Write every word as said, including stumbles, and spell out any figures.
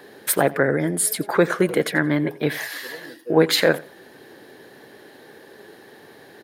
librarians to quickly determine if which of